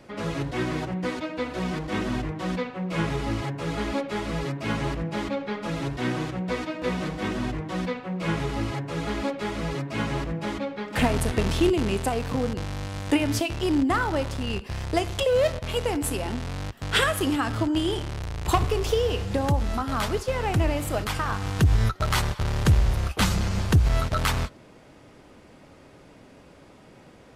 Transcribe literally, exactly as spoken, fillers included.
ใครจะเป็นที่หนึ่งในใจคุณเตรียมเช็คอินหน้าเวทีและกรี๊ดให้เต็มเสียงห้าสิงหาคมนี้พบกันที่โดมมหาวิทยาลัยนเรศวรค่ะ